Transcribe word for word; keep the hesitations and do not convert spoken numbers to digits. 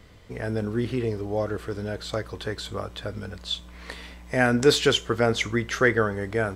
and then reheating the water for the next cycle takes about ten minutes. And this just prevents re-triggering again.